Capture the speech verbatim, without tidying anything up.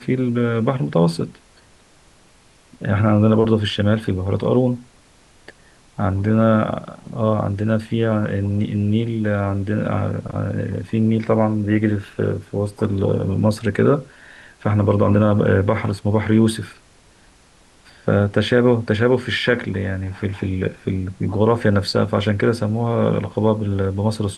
في البحر المتوسط. احنا عندنا برضه في الشمال في بحيرة قارون. عندنا اه عندنا فيها الني- النيل، عندنا ع- ع- في النيل طبعا بيجري في, في وسط ال- مصر كده. فاحنا برضه عندنا بحر اسمه بحر يوسف. فتشابه تشابه في الشكل، يعني في ال- في ال- في ال- في الجغرافيا نفسها، فعشان كده سموها لقبها بال- بمصر